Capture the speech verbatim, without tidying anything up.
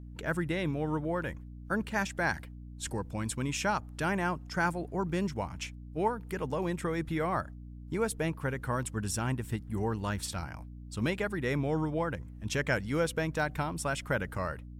every day more rewarding. Earn cash back. Score points when you shop, dine out, travel, or binge watch. Or get a low intro A P R. U S Bank credit cards were designed to fit your lifestyle. So make every day more rewarding and check out usbank.com slash credit card.